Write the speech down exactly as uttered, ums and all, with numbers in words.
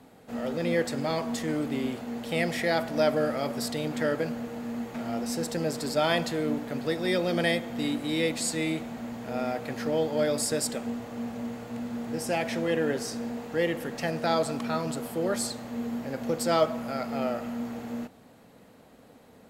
Our linear to mount to the camshaft lever of the steam turbine. Uh, the system is designed to completely eliminate the E H C uh, control oil system. This actuator is rated for ten thousand pounds of force, and it puts out uh, uh,